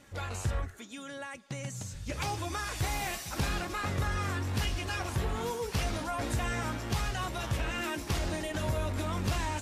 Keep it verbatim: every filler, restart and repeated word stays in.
Write a song for you like this. You're over my head, I'm out of my mind, thinking I was through in the wrong time. One of a kind, living in a world gone past.